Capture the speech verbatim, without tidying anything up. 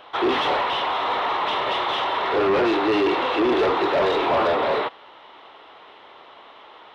features. So what is the use of becoming modernized?